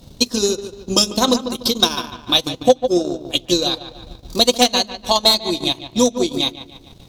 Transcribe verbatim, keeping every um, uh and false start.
นี่คือมึงถ้ามึงติดขึ้นมาหมายถึงพวกกูไอ้เกลือไม่ได้แค่นั้นพ่อแม่กูอีกไงลูกกูอีกไง